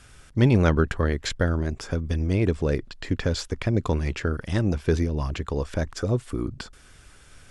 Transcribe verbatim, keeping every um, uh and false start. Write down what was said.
Many laboratory experiments have been made of late to test the chemical nature and the physiological effects of foods.